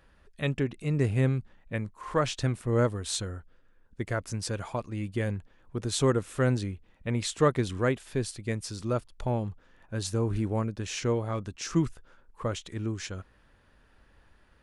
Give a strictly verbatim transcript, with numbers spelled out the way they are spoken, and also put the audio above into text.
entered into him and crushed him forever, sir," the captain said hotly again, with a sort of frenzy, and he struck his right fist against his left palm, as though he wanted to show how the truth crushed Ilusha.